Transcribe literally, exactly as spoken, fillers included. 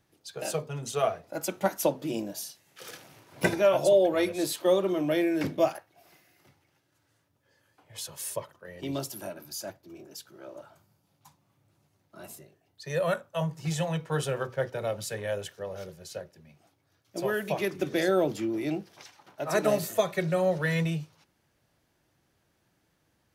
It's got that, something inside. That's a pretzel penis. He's got a hole right in his scrotum and right in his butt. You're so fucked, Randy. He must have had a vasectomy, this gorilla. I think. See, um, he's the only person ever picked that up and say, yeah, this gorilla had a vasectomy. And where did you get the barrel, Julian? That's I don't nice fucking know, Randy.